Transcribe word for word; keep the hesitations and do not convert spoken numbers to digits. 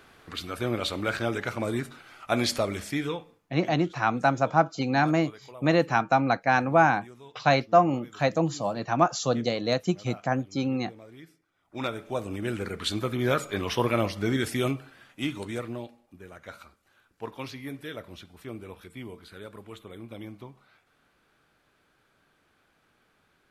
representación en la Asamblea General de Caja Madrid han establecido อันนี้อันนี้ถามตามสภาพจริงนะไม่ไม่ได้ถามตามหลักการว่าใครต้องใครต้องสอนเนี่ยถามว่าส่วนใหญ่แล้วที่เหตุการณ์จริงเนี่ย un adecuado nivel de representatividad en los órganos de dirección y gobierno de la Caja. Por consiguiente, la consecución del objetivo que se había propuesto el Ayuntamiento